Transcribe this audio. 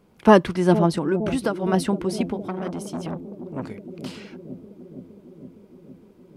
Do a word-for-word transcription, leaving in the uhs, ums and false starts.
Enfin, toutes les informations, le plus d'informations possible pour prendre ma décision. OK.